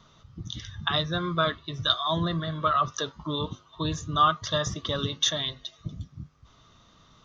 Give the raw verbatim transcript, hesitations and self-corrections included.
Eisenberg is the only member of the group who is not classically trained.